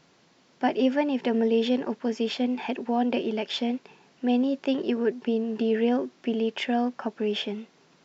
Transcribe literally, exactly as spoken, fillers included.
but even if the Malaysian opposition had won the election many think IT would been derail bilateral cooperation